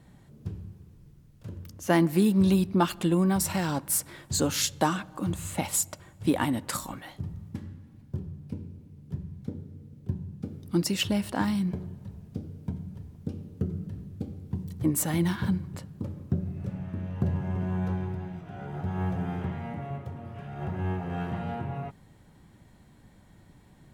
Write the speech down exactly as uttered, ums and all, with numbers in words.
Sein Wiegenlied macht Lunas Herz so stark und fest wie eine Trommel. Und sie schläft ein in seiner Hand.